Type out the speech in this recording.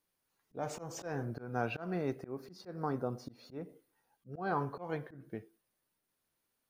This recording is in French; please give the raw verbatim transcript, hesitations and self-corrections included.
L'assassin de n'a jamais été officiellement identifié, moins encore inculpé.